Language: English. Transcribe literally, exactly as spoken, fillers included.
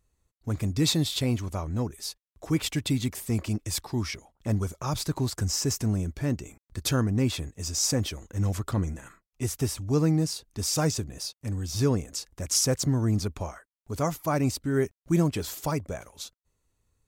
When conditions change without notice, quick strategic thinking is crucial, and with obstacles consistently impending, determination is essential in overcoming them. It's this willingness, decisiveness, and resilience that sets Marines apart. With our fighting spirit, we don't just fight battles.